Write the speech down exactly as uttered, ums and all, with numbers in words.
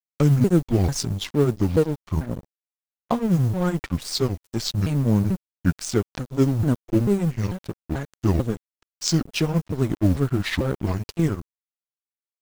amid blossoms red the welcome. I'll invite herself this May morning, except that little Napoleon held a black velvet, sit jauntily over her short light hair.